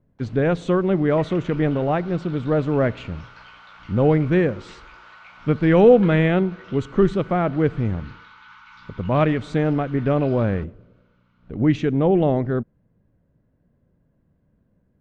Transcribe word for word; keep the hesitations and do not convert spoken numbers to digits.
his death, certainly we also shall be in the likeness of his resurrection, knowing this, that the old man was crucified with him, that the body of sin might be done away, that we should no longer